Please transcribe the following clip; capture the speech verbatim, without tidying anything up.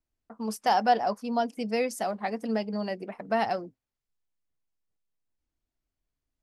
مستقبل او في مالتي فيرس او الحاجات المجنونة دي بحبها قوي.